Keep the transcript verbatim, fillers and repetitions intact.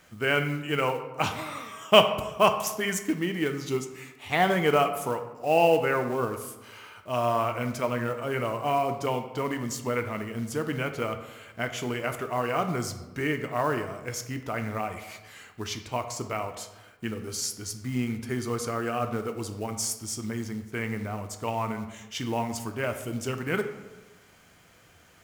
then, you know, pops these comedians just handing it up for all they're worth uh, and telling her, you know, oh, don't don't even sweat it, honey. And Zerbinetta, actually, after Ariadne's big aria, Es gibt ein Reich, where she talks about, you know, this this being Theseus Ariadne that was once this amazing thing and now it's gone and she longs for death. And Zerbinetta